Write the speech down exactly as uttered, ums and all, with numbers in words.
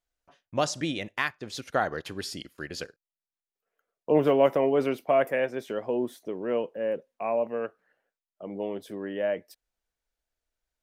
Must be an active subscriber to receive free dessert. Welcome to the Locked On Wizards podcast. It's your host, the real Ed Oliver. I'm going to react